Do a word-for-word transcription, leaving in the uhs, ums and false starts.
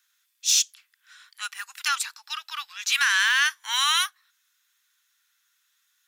쉿, 너 배고프다고 자꾸 꾸룩꾸룩 울지 마, 어?